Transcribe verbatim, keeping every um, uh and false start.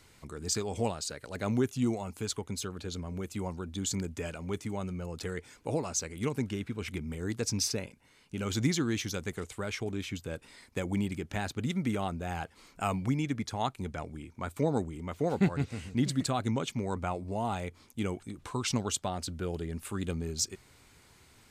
They say, well, hold on a second. Like, I'm with you on fiscal conservatism. I'm with you on reducing the debt. I'm with you on the military. But hold on a second. You don't think gay people should get married? That's insane. You know, so these are issues I think are threshold issues that that we need to get past. But even beyond that, um, we need to be talking about we, my former we, my former party, needs to be talking much more about why, you know, personal responsibility and freedom is